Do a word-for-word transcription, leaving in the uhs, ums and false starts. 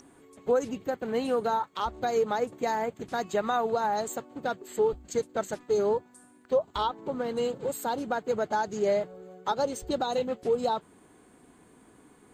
कोई दिक्कत नहीं होगा। आपका ई एम आई क्या है, कितना जमा हुआ है, सब कुछ आप सोच चेक कर सकते हो। तो आपको मैंने वो सारी बातें बता दी है। अगर इसके बारे में कोई आप